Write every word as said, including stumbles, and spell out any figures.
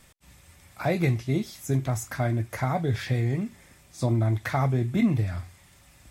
Eigentlich sind das keine Kabelschellen, sondern Kabelbinder.